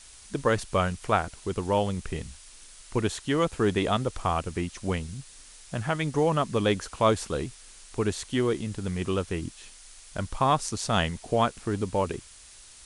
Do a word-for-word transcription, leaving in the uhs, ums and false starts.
the breastbone flat with a rolling pin. Put a skewer through the under part of each wing, and having drawn up the legs closely, put a skewer into the middle of each, and pass the same quite through the body.